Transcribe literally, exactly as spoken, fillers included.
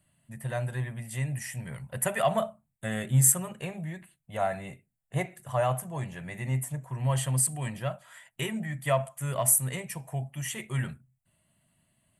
nitelendirebileceğini düşünmüyorum. E tabii ama e, insanın en büyük yani hep hayatı boyunca medeniyetini kurma aşaması boyunca en büyük yaptığı aslında en çok korktuğu şey ölüm.